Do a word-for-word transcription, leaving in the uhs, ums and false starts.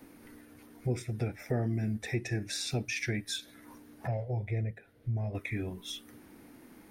Most of the fermentative substrates are organic molecules.